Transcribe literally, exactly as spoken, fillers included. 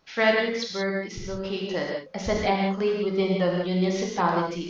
Fredericksburg is located as an enclave within the municipality